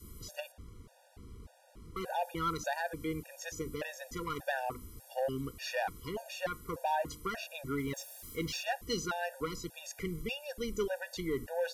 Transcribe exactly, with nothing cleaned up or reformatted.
But I'll be honest, I haven't been consistent that is until I found Home Chef. Home Chef provides fresh ingredients and chef-designed recipes conveniently delivered to your doorstep.